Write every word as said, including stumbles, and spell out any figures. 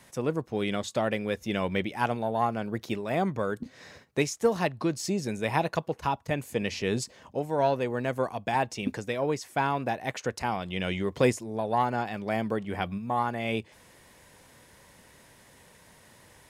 to Liverpool, you know, starting with, you know, maybe Adam Lallana and Ricky Lambert, they still had good seasons. They had a couple top ten finishes. Overall, they were never a bad team because they always found that extra talent. You know, you replace Lallana and Lambert, you have Mane.